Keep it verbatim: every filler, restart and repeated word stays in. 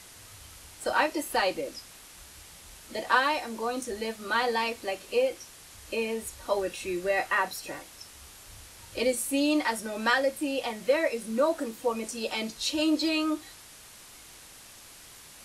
So I've decided that I am going to live my life like it is poetry, where abstract. It is seen as normality and there is no conformity, and changing